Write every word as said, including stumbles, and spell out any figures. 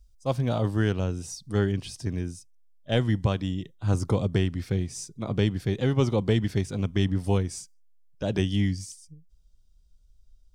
something that I've realised is very interesting is everybody has got a baby face. Not a baby face. Everybody's got a baby face and a baby voice that they use.